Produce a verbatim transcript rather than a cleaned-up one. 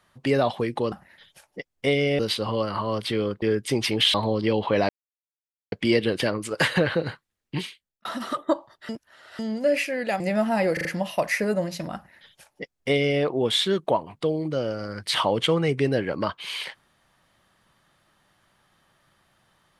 毕业到回国的，诶的时候，然后就就进行，然后又回来憋着这样子。嗯，那是两边的话，有什么好吃的东西吗？诶，我是广东的潮州那边的人嘛，